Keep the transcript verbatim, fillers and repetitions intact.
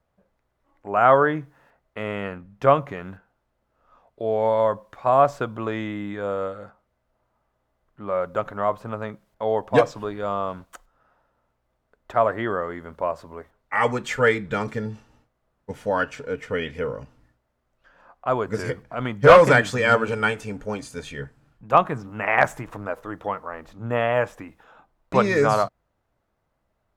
Lowry and Duncan, or possibly uh, Duncan Robinson, I think, or possibly yep. um, Tyler Hero, even possibly. I would trade Duncan before I tra- trade Hero. I would too. I mean, Hero's Duncan's actually averaging nineteen points this year. Duncan's nasty from that three-point range. Nasty. But he he's is. not a